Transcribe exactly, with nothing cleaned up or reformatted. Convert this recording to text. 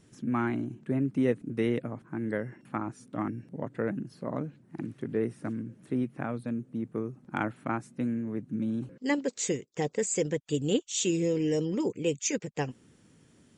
It's my twentieth day of hunger fast on water and salt, and today some three thousand people are fasting with me. Number two, tata sembatini shiyulum lu lekchu patang.